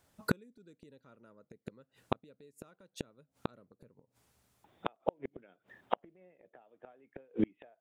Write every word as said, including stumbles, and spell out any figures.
කළ යුතුද කියන කාරණාවත් එක්කම අපි අපේ සාකච්ඡාව ආරම්භ කරමු. ඔව් නිපුණා. අපි මේ తాවකාලික වීසා